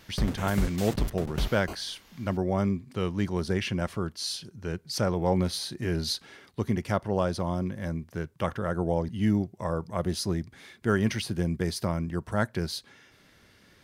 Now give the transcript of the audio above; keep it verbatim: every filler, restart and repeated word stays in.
Interesting time in multiple respects. Number one, the legalization efforts that Sila Wellness is looking to capitalize on, and that Doctor Agarwal, you are obviously very interested in based on your practice.